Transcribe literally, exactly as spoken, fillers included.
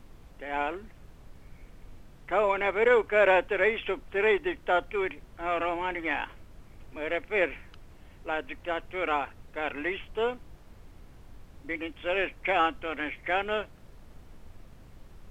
Tal. Ca una pereu care a trăit sub trei dictaturi în România. Mă refer la dictatura carlistă, bineînțeles cea antonesceană,